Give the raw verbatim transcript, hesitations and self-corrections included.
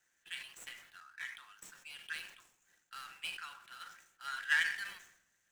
price and, uh, and all. So we are trying to uh, make out a, a random